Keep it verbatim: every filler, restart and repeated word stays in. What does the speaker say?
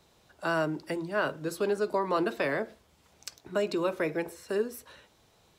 Um, and yeah, this one is a Gourmand Affair by Dua Fragrances.